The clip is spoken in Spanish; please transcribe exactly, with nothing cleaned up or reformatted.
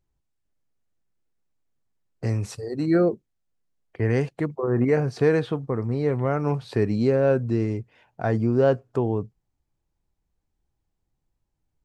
¿En serio crees que podrías hacer eso por mí, hermano? Sería de ayuda total.